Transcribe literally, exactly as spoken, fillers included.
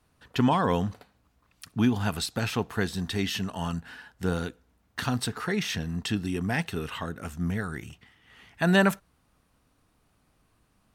Tomorrow, we will have a special presentation on the consecration to the Immaculate Heart of Mary. And then, of